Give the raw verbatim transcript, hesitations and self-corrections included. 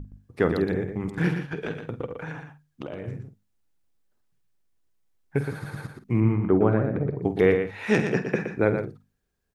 kiểu như thế. Ừ. Đấy. Ừ, đúng rồi đấy. Đấy, ok. Dạ,